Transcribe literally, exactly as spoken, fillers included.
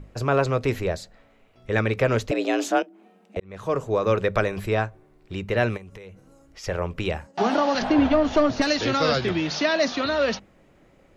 Las malas noticias. El americano Stevie Johnson, el mejor jugador de Palencia, literalmente se rompía. Buen robo de Stevie Johnson, se ha lesionado Stevie, se ha lesionado Stevie.